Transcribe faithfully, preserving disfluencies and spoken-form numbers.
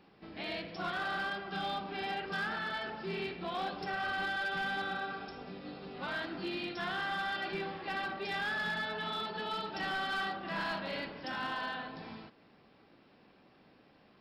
E quando fermarsi potrà, quanti mari un gabbiano dovrà attraversare.